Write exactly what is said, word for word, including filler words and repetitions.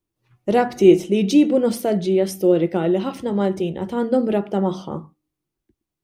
Rabtiet li jġibu nostalġija storika li ħafna Maltin għad għandhom rabta magħha.